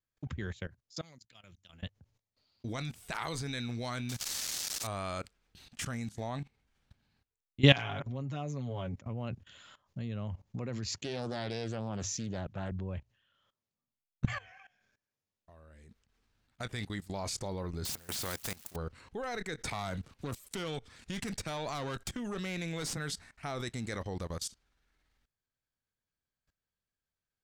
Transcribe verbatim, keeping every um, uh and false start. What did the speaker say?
piercer. Someone's got to have done it. one thousand one uh, trains long. Yeah, one thousand one. I want, you know, whatever scale that is, I want to see that bad boy. All right. I think we've lost all our listeners, so I think we're we're at a good time. We're Phil. You can tell our two remaining listeners how they can get a hold of us.